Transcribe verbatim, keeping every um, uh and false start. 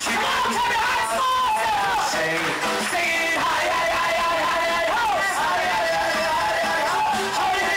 She gon' tell me how to song now. Sing it. Sing it. Hi, hi, hi, hi, hi, hi. Hi, hi, hi, hi, hi, hi.